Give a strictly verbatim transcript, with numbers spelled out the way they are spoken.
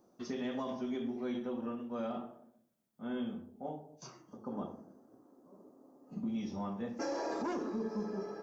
대체 내 마음속에 뭐가 있다고 그러는 거야? 에휴, 어? 잠깐만. 기분이 이상한데?